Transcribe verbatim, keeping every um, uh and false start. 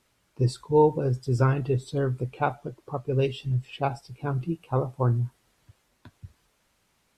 The school was designed to serve the Catholic population of Shasta County, California.